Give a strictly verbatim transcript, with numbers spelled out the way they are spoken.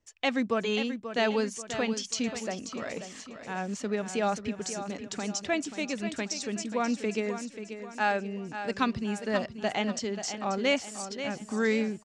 everybody, everybody there was twenty-two percent growth. Um, so we obviously asked people to submit the twenty twenty figures and twenty twenty-one figures. Um, the companies that, that entered our list uh, grew